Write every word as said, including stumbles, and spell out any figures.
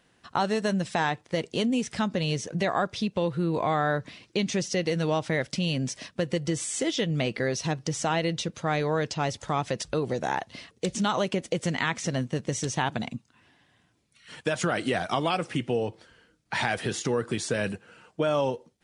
other than the fact that in these companies, there are people who are interested in the welfare of teens, but the decision makers have decided to prioritize profits over that. It's not like it's it's an accident that this is happening. That's right. Yeah. A lot of people have historically said, well,